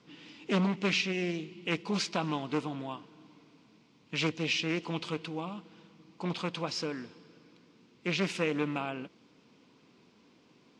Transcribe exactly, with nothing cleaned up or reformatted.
et mon péché est constamment devant moi. J'ai péché contre toi, contre toi seul, et j'ai fait le mal.